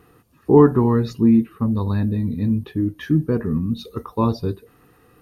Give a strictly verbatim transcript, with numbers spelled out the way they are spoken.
Four doors lead from the landing into two bedrooms, a closet